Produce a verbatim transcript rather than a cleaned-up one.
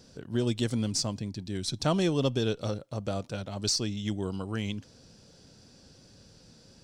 really giving them something to do. So tell me a little bit uh, about that. Obviously, you were a Marine.